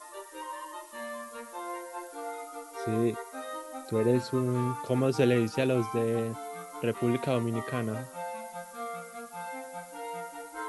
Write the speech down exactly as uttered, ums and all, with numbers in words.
Sí, tú eres un, ¿cómo se le dice a los de República Dominicana?